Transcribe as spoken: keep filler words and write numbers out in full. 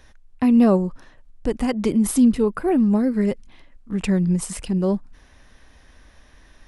"I know, but that didn't seem to occur to Margaret," returned Missus Kendall.